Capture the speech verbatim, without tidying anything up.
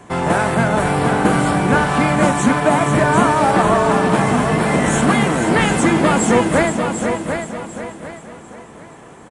Sweet Nancy was so bad.